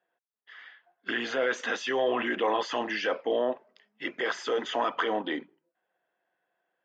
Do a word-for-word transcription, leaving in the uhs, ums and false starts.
Les arrestations ont lieu dans l'ensemble du Japon et personnes sont appréhendées.